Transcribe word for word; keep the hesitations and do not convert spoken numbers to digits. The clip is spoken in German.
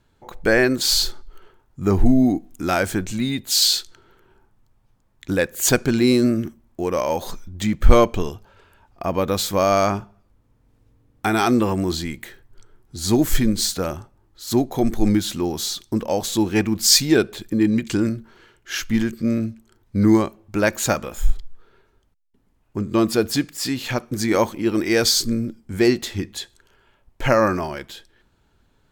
Bands, The Who, Live at Leeds, Led Zeppelin oder auch Deep Purple. Aber das war eine andere Musik. So finster, so kompromisslos und auch so reduziert in den Mitteln spielten nur Black Sabbath. Und neunzehnhundertsiebzig hatten sie auch ihren ersten Welthit, Paranoid.